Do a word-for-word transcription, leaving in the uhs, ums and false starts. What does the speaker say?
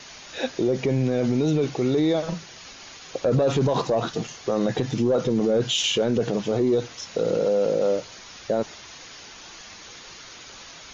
لكن بالنسبه للكليه بقى في ضغط اكتر، لانك انت دلوقتي ما بقتش عندك رفاهيه آه، يعني